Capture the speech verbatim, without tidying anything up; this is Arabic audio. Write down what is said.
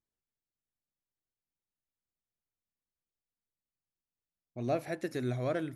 والله في حتة الحوار